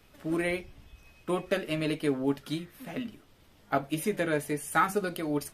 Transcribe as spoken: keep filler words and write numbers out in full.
पूरे total MLA के vote की वैल्यू। अब इसी तरह से सांसदों के वोट्स